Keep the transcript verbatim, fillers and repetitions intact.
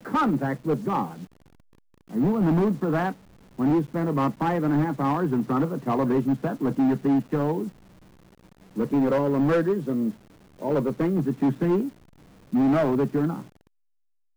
contact with God. Are you in the mood for that? When you spend about five and a half hours in front of a television set looking at these shows, looking at all the murders and all of the things that you see, you know that you're not.